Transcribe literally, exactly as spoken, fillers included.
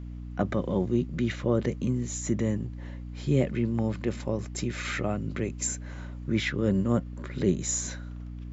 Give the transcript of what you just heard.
About a week before the incident, he had removed the faulty front brakes, which were not replaced.